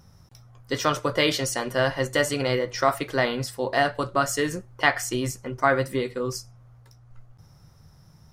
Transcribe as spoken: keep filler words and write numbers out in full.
The Transportation Center has designated traffic lanes for airport buses, taxis, and private vehicles.